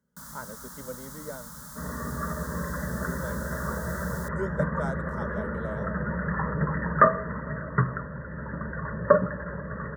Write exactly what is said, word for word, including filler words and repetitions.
อ่านหนังสือพิมพ์วันนี้หรือยังรู้ไหมเรื่องดันกลายเป็นข่าวใหญ่ไปแล้ว